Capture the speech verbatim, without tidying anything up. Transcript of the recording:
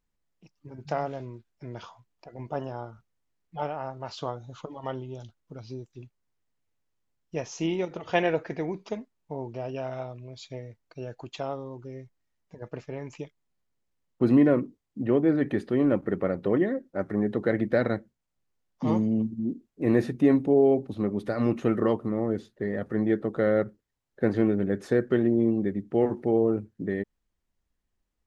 instrumental en, en mejor. Te acompaña más, más suave, de forma más liviana, por así decirlo. ¿Y así otros géneros que te gusten o que haya, no sé, que haya escuchado o que tengas preferencia? Pues mira, yo desde que estoy en la preparatoria aprendí a tocar guitarra Ah, y en ese tiempo pues me gustaba mucho el rock, ¿no? Este, aprendí a tocar canciones de Led Zeppelin, de Deep Purple, de